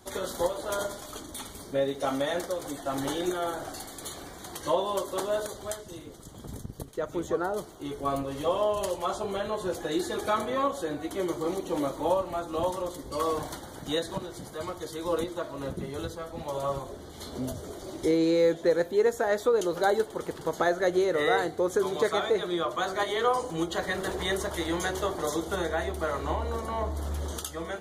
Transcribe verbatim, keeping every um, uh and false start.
Otras cosas, medicamentos, vitaminas, todo, todo eso pues. Y, ¿te ha funcionado? Y, y cuando yo más o menos este, hice el cambio, sentí que me fue mucho mejor, más logros y todo. Y es con el sistema que sigo ahorita, con el que yo les he acomodado. Eh, te refieres a eso de los gallos porque tu papá es gallero, eh, ¿verdad? Entonces mucha gente... que mi papá es gallero, mucha gente piensa que yo meto producto de gallo, pero no, no, no. Yo meto